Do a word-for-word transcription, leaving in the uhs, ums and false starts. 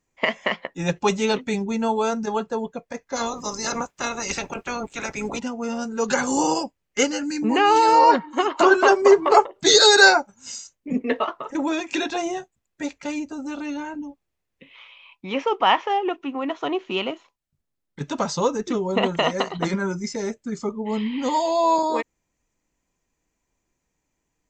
Y después llega el pingüino, weón, de vuelta a buscar pescado dos días más tarde y se encuentra con que la pingüina, weón, lo cagó en el mismo ¡No! nido, con las mismas piedras. No. El weón que le traía pescaditos de regalo. ¿Y eso pasa? ¿Los pingüinos son infieles? Esto pasó, de hecho, bueno, leí una noticia de esto y fue como, no.